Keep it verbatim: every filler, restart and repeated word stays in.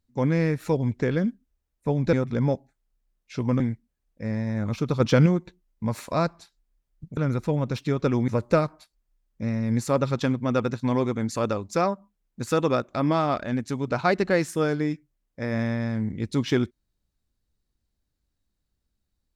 בונה פורום תלם, פורום תלם למופ, שהוא בונה רשות החדשנות, מפעת, זה פורום התשתיות הלאומי, ות"ת, משרד החדשנות, מדע וטכנולוגיה במשרד האוצר, בסדר, בהתאמה נציגות ההייטק הישראלי, ייצוג של